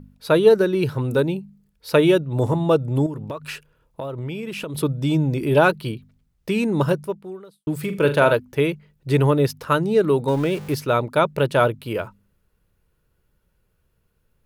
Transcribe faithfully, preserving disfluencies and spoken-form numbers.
सैयद अली हमदनी, सैयद मुहम्मद नूर बख्श और मीर शमसुद्दीन इराकी तीन महत्वपूर्ण सूफ़ी प्रचारक थे जिन्होंने स्थानीय लोगों में इस्लाम का प्रचार किया।